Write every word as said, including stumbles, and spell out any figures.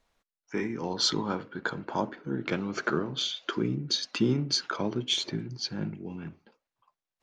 They also have become popular again with girls, tweens, teens, college students, and women.